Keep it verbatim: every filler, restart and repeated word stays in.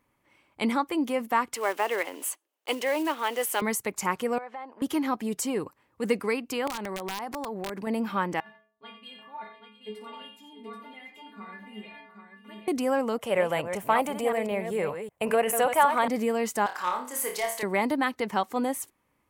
and helping give back to our veterans. And during the Honda Summer Spectacular event, we can help you too, with a great deal on a reliable award-winning Honda. Like the Accord, like the twenty eighteen North American Car of the Year. Click the dealer locator link to find a dealer near you, and go to SoCal Honda Dealers dot com to suggest a random act of helpfulness